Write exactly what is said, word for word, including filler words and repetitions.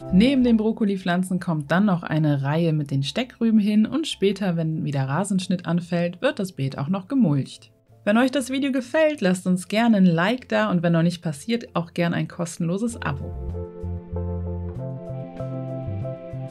Neben den Brokkolipflanzen kommt dann noch eine Reihe mit den Steckrüben hin und später, wenn wieder Rasenschnitt anfällt, wird das Beet auch noch gemulcht. Wenn euch das Video gefällt, lasst uns gerne ein Like da und wenn noch nicht passiert, auch gerne ein kostenloses Abo.